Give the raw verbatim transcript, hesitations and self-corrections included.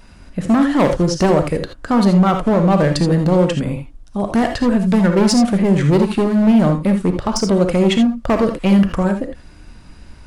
If my health was delicate, causing my poor mother to indulge me, ought that to have been a reason for his ridiculing me on every possible occasion, public and private?